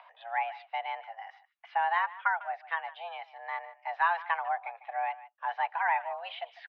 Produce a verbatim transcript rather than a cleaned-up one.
race fit into this. So that part was kind of genius. And then as I was kind of working through it, I was like, all right, well, we should